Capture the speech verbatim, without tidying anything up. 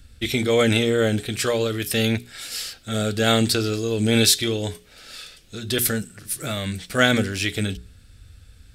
You can go in here and control everything uh, down to the little minuscule uh, different um, parameters you can